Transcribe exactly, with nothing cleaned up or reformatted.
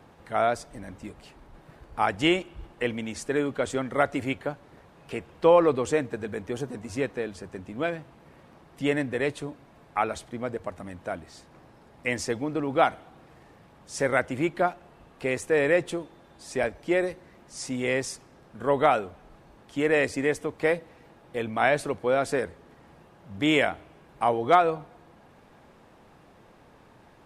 en Antioquia. Allí el Ministerio de Educación ratifica que todos los docentes del veintidós setenta y siete, del setenta y nueve, tienen derecho a las primas departamentales. En segundo lugar, se ratifica que este derecho se adquiere si es rogado. Quiere decir esto que el maestro puede hacer vía abogado